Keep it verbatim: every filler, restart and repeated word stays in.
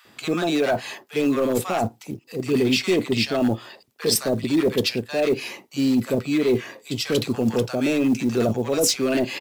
che maniera vengono fatti e delle ricerche, diciamo, per stabilire, per cercare di capire certi comportamenti della popolazione